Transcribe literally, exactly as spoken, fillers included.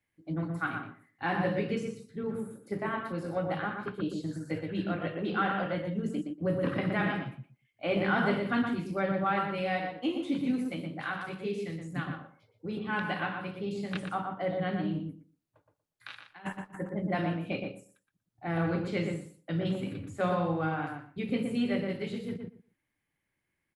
in no time. And the biggest proof to that was all the applications that we are, we are already using with the pandemic. In other countries worldwide, they are introducing the applications now. We have the applications up and running as the pandemic hits, uh, which is amazing. So uh, you can see that the digital